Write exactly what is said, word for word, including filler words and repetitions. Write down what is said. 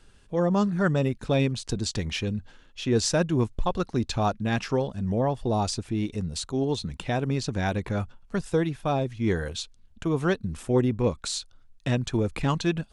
For among her many claims to distinction, she is said to have publicly taught natural and moral philosophy in the schools and academies of Attica for thirty-five years, to have written forty books, and to have counted